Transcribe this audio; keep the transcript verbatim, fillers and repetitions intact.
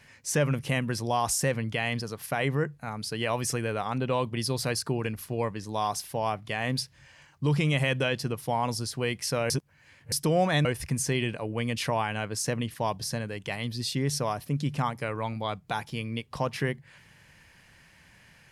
seven of Canberra's last seven games as a favourite. Um, so, yeah, obviously they're the underdog, but he's also scored in four of his last five games. Looking ahead, though, to the finals this week. So Storm and both conceded a winger try in over seventy-five percent of their games this year. So I think you can't go wrong by backing Nick Cotric.